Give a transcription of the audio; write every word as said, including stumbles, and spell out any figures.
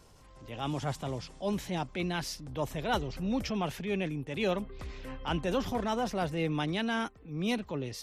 Llegamos hasta los once, apenas doce grados, mucho más frío en el interior, ante dos jornadas, las de mañana miércoles